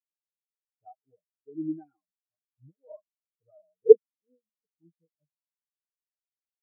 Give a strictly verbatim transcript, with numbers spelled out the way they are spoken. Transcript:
dot org. Joining me now to talk more about all this is the Council of